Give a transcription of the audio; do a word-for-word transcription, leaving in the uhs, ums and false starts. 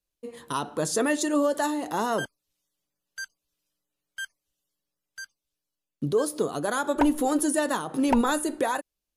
आपका समय शुरू होता है अब। दोस्तों, अगर आप अपनी फोन से ज्यादा अपनी माँ से प्यार